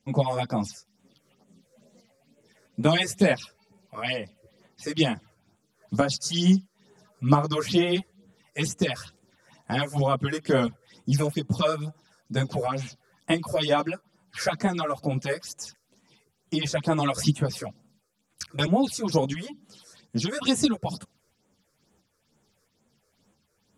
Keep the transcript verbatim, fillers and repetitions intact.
encore en vacances. Dans Esther, ouais, c'est bien. Vashti, Mardoché, Esther. Hein, vous vous rappelez qu'ils ont fait preuve d'un courage incroyable, chacun dans leur contexte et chacun dans leur situation. Ben moi aussi aujourd'hui, je vais dresser le portrait.